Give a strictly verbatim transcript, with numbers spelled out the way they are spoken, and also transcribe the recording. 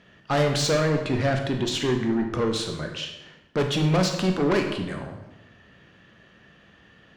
I am sorry to have to disturb your repose so much, but you must keep awake, you know.